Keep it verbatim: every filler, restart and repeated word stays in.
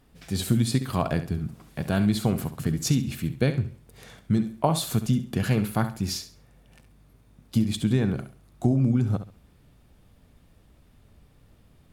det selvfølgelig sikrer, at, at der er en vis form for kvalitet i feedbacken, men også fordi det rent faktisk giver de studerende gode muligheder